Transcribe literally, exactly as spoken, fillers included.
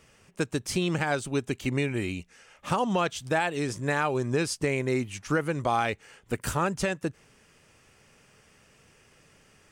that the team has with the community, how much that is now in this day and age driven by the content that